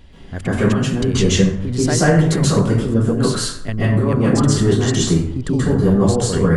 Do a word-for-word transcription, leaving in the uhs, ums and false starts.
After, After much meditation, he decided to consult the King of the Nooks, and going at once to His Majesty, he told him the whole story.